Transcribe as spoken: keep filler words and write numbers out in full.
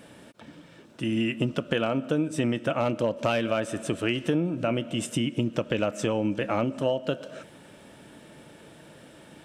Die Interpellanten sind mit der Antwort teilweise zufrieden. Damit ist die Interpellation beantwortet.